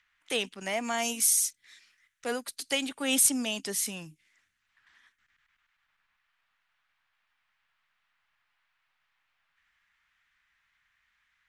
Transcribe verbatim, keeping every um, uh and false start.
tempo, né? Mas pelo que tu tem de conhecimento, assim.